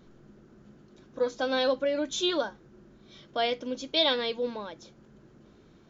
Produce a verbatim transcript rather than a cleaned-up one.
Просто она его приручила, поэтому теперь она его мать.